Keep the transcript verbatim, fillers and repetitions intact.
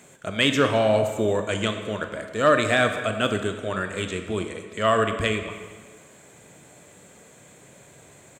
a major haul for a young cornerback. They already have another good corner in A J Bouye. They already paid him.